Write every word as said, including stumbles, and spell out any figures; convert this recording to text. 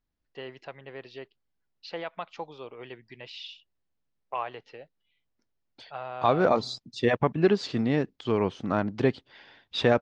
D vitamini verecek şey yapmak çok zor. Öyle bir güneş aleti. Abi Eee, az şey yapabiliriz ki niye zor olsun? Yani direkt şey